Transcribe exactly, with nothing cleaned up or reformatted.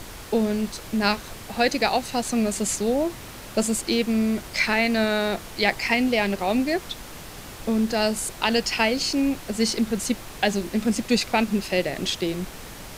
Und nach heutiger Auffassung ist es so, dass es eben keine, ja, keinen leeren Raum gibt und dass alle Teilchen sich im Prinzip, also im Prinzip durch Quantenfelder entstehen.